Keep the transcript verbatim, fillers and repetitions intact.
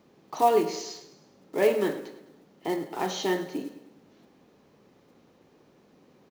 Collis, Raymond, and Ashanti.